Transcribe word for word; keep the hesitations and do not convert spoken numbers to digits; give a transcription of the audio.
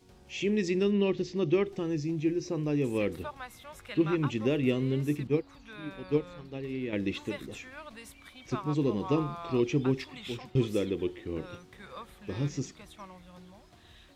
Şimdi zindanın ortasında dört tane zincirli sandalye vardı. Ruh emiciler yanlarındaki dört kişiyi o dört sandalyeye yerleştirdiler. Sıkmaz olan adam Crouch'a boş, boş gözlerle bakıyordu. Daha sık